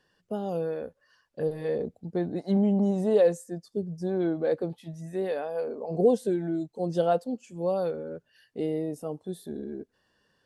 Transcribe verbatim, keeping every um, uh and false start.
pas, heu heu, complè immunisée à ce truc de, bah, comme tu disais, heu, en gros, ce le «qu'en dira-t-on», tu vois? Heu et c'est un peu ce